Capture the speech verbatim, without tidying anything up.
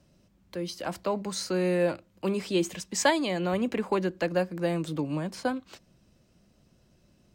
То есть автобусы, у них есть расписание, но они приходят тогда, когда им вздумается.